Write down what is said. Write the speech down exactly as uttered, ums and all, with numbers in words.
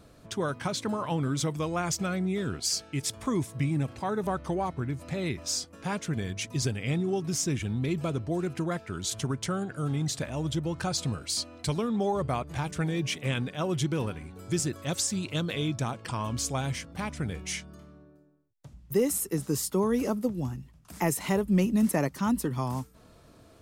To our customer owners over the last nine years, it's proof being a part of our cooperative pays. Patronage is an annual decision made by the Board of Directors to return earnings to eligible customers. To learn more about patronage and eligibility, visit fcma.com slash patronage. This is the story of the one. As head of maintenance at a concert hall,